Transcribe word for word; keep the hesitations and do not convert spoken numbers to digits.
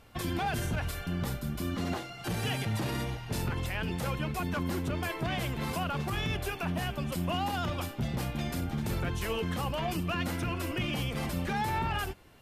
Dig it. I can't tell you what the future may bring, but I pray to the heavens above that you'll come on back to me.